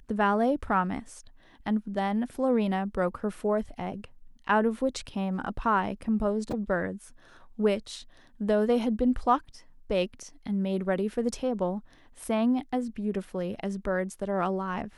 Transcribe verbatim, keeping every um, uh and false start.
The valet promised, and then Florina broke her fourth egg, out of which came a pie composed of birds, which, though they had been plucked, baked, and made ready for the table, sang as beautifully as birds that are alive.